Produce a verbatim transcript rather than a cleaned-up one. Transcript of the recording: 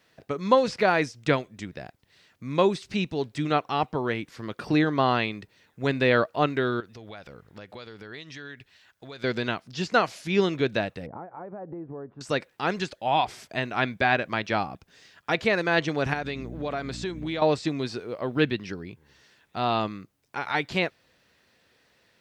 But most guys don't do that. Most people do not operate from a clear mind when they are under the weather, like whether they're injured, whether they're not just not feeling good that day. I, I've had days where it's just like I'm just off and I'm bad at my job. I can't imagine what having what I'm assuming we all assume was a, a rib injury. Um, I, I can't